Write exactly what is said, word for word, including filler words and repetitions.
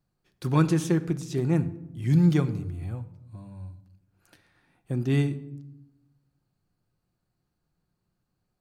두 번째 셀프 디제이는 윤경님이에요. 어, 현디